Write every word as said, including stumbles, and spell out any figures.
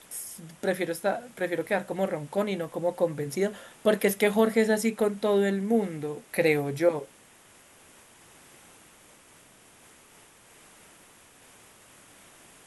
prefiero estar, prefiero quedar como roncón y no como convencido, porque es que Jorge es así con todo el mundo, creo yo.